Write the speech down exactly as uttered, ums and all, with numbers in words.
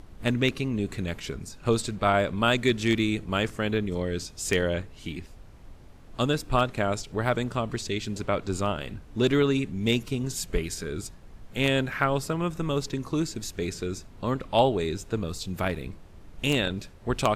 and Making New Connections, hosted by my good Judy, my friend and yours, Sarah Heath. On this podcast, we're having conversations about design, literally making spaces, and how some of the most inclusive spaces aren't always the most inviting. And we're talking